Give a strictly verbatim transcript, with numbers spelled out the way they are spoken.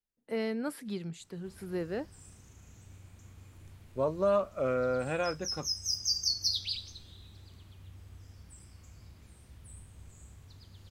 Ee, nasıl girmişti hırsız eve? Valla e, herhalde kap